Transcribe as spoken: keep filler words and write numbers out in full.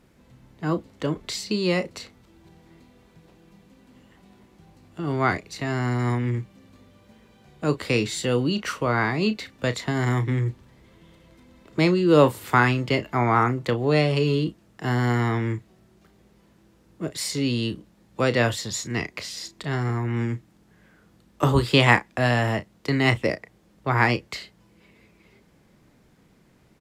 Nope, don't see it. Alright, um... okay, so we tried, but, um... maybe we'll find it along the way. Um... Let's see, what else is next? Um... Oh yeah, uh, the Nether, right?